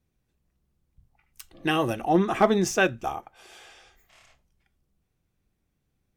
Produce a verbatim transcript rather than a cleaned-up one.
Now then, on having said that,